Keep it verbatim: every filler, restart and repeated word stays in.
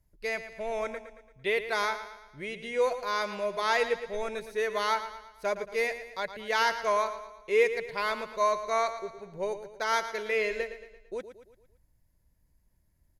केँ phone, data, video आ mobile phone सेवा सबकेँ अँटिया कऽ एक ठाम कऽ कऽ उपभोक्ताक लेल उच्च